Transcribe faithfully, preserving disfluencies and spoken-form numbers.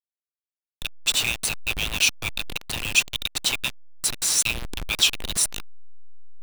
Właściwie zabawione szkoły prowadzone już nie chciwe, co z sejmu popatrznictwa.